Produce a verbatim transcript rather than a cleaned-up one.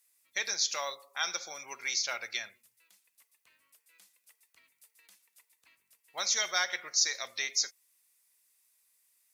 Hit install and the phone would restart again. Once you are back, it would say update successful.